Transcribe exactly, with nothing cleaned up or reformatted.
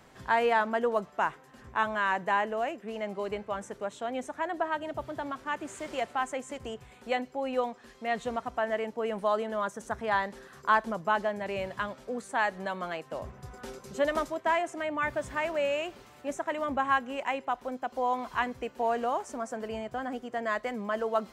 ay uh, maluwag pa ang uh, daloy. Green and go din po ang sitwasyon. Yung sa kanang bahagi na papuntang Makati City at Pasay City, yan po yung medyo makapal na rin po yung volume ng mga sasakyan at mabagal na rin ang usad ng mga ito. Diyan naman po tayo sa may Marcos Highway. Yung sa kaliwang bahagi ay papunta pong Antipolo. Sa mga sandali nito, nakikita natin maluwag